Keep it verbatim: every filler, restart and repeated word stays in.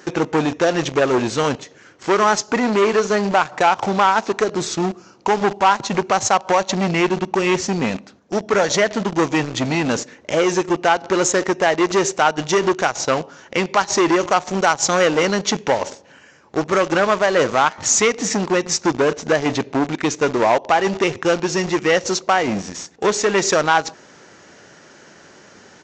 Metropolitana de Belo Horizonte foram as primeiras a embarcar com a África do Sul como parte do Passaporte Mineiro do Conhecimento. O projeto do governo de Minas é executado pela Secretaria de Estado de Educação em parceria com a Fundação Helena Antipoff. O programa vai levar cento e cinquenta estudantes da rede pública estadual para intercâmbios em diversos países. Os selecionados